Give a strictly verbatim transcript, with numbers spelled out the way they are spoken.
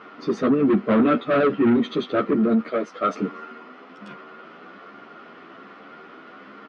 Zusammen mit Baunatal die jüngste Stadt im Landkreis Kassel.